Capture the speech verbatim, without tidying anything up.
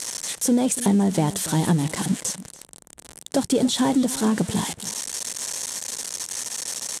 Zunächst einmal wertfrei anerkannt. Doch die entscheidende Frage bleibt: